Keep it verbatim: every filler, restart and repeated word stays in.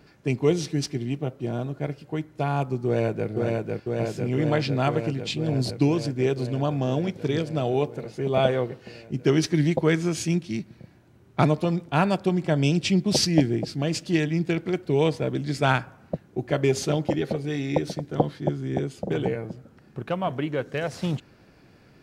Tem coisas que eu escrevi para piano, cara, que coitado do Éder, do Éder, do Éder. Assim, eu imaginava Éder, que ele tinha Éder, uns doze Éder, dedos Éder, numa mão Éder, e três Éder, na outra, sei lá. Eu... Então eu escrevi coisas assim que anatom... anatomicamente impossíveis, mas que ele interpretou, sabe? Ele diz, ah, o Cabeção queria fazer isso, então eu fiz isso, beleza. Porque é uma briga até assim...